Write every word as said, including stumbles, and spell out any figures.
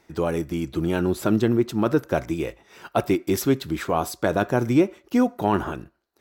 ਦੁਆਲੇ ਦੀ ਦੁਨੀਆ ਨੂੰ ਸਮਝਣ ਵਿੱਚ ਮਦਦ ਕਰਦੀ ਹੈ ਅਤੇ ਇਸ ਵਿੱਚ ਵਿਸ਼ਵਾਸ ਪੈਦਾ ਕਰਦੀ ਹੈ ਕਿ ਉਹ ਕੌਣ ਹਨ।